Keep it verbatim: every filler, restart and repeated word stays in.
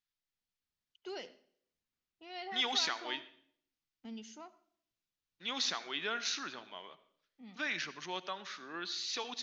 对，因为他你有想过，嗯，你说，你有想过一件事情吗？嗯，为什么说当时萧